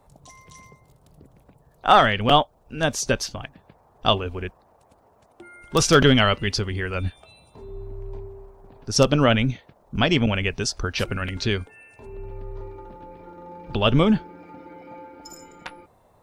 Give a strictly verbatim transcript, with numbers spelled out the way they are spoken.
Alright, well, that's that's fine. I'll live with it. Let's start doing our upgrades over here, then. This up and running. Might even want to get this perch up and running, too. Blood Moon?